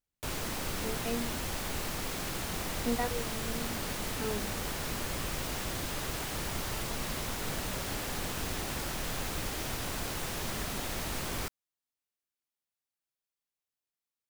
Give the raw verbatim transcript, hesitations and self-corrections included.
em em đang ừ.